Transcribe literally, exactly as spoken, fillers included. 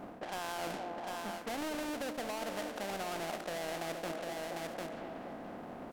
Uh, generally, there's a lot of it going on out there, and I think, uh, and I think